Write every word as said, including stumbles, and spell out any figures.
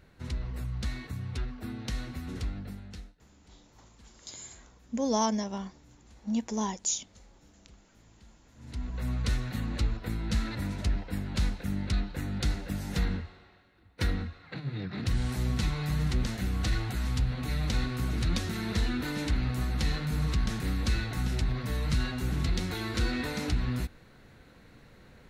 Буланова, не плачь.